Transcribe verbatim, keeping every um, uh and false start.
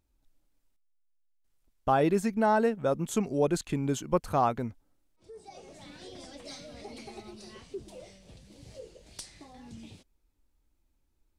Beide Signale werden zum Ohr des Kindes übertragen.